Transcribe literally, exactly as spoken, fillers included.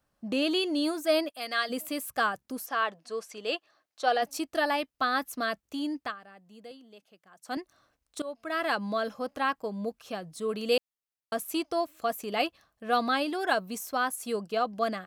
Daily news end एनालिसिसका Tushar जोशीले चलचित्रलाई पाँचमा तिन तारा दिँदै लेखेका छन्, चोपडा र मल्होत्राको मुख्य जोडीले हसीं तो फसींलाई रमाइलो र विश्वासयोग्य बनायो।